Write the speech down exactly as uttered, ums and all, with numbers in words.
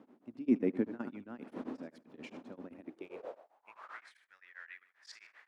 Indeed, they could not unite for this expedition until they had gained increased familiarity with the sea.